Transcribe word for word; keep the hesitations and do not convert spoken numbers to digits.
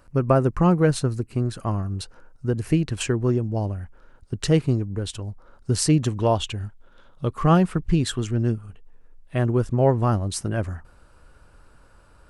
But by the progress of the king's arms, the defeat of Sir William Waller, the taking of Bristol, the siege of Gloucester, a cry for peace was renewed, and with more violence than ever.